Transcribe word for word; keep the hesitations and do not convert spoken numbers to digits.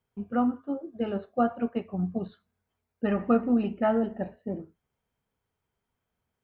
impromptu de los cuatro que compuso, pero fue publicado el tercero.